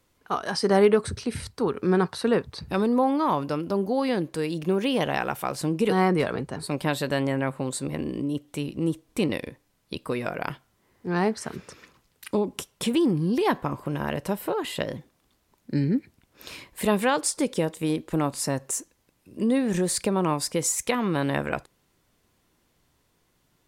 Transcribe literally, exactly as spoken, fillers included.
Ja, alltså där är det också klyftor, men absolut. Ja, men många av dem, de går ju inte att ignorera i alla fall som grupp. Nej, det gör de inte. Som kanske den generation som är nittio, nittio nu gick att göra. Nej, sant. Och kvinnliga pensionärer tar för sig. Mm. Framförallt så tycker jag att vi på något sätt, nu ruskar man av sig skammen över att